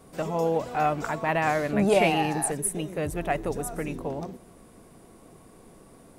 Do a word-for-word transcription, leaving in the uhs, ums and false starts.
The whole um, agbada and like yeah. chains and sneakers, which I thought was pretty cool.